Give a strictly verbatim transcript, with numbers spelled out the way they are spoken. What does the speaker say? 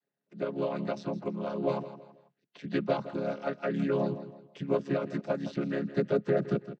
d'avoir un garçon comme Hawa. Tu débarques à, à Lyon, tu vas faire tes traditionnels tête à tête.